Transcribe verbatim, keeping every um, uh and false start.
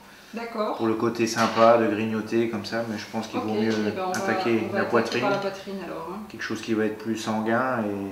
D'accord. Pour le côté sympa de grignoter comme ça, mais je pense qu'il okay, vaut mieux ben attaquer va, va la, poitrine, la poitrine alors, hein. Quelque chose qui va être plus sanguin et